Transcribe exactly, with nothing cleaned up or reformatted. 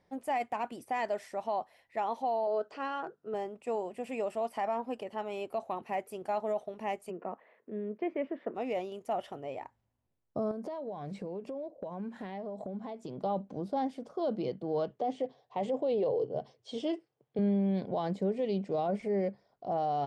在打比赛的时候，然后他们就就是有时候裁判会给他们一个黄牌警告或者红牌警告，嗯，这些是什么原因造成的呀？嗯，在网球中，黄牌和红牌警告不算是特别多，但是还是会有的。其实，嗯，网球这里主要是。